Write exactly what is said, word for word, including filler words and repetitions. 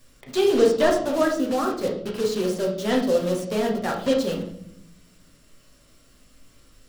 Jinny was just the horse he wanted, because she is so gentle and will stand without hitching.